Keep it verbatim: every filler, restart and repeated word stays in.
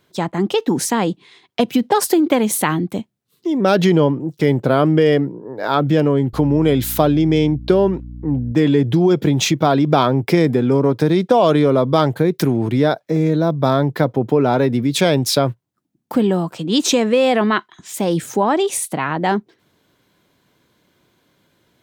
Anche tu, sai, è piuttosto interessante. Immagino che entrambe abbiano in comune il fallimento delle due principali banche del loro territorio, la Banca Etruria e la Banca Popolare di Vicenza. Quello che dici è vero, ma sei fuori strada.